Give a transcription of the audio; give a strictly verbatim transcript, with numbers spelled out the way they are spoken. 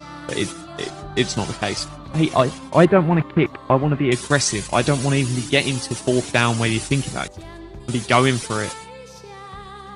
But it, it, it's not the case. Hey, I, I don't want to kick. I want to be aggressive. I don't want to even get into fourth down where you think about it. I want to be going for it.